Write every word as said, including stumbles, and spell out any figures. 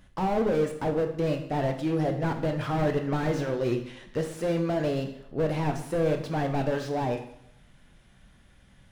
Always I would think that if you had not been hard and miserly, the same money would have saved my mother's life.